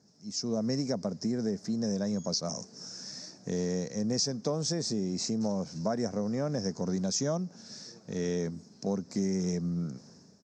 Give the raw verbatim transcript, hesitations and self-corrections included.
y Sudamérica a partir de fines del año pasado. Eh, en ese entonces eh, hicimos varias reuniones de coordinación eh, porque